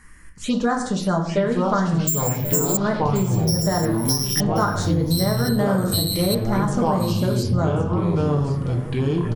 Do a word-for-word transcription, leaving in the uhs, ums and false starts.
She dressed herself very finely, the more at pleasing the better, and thought she had never known a day pass away so slow.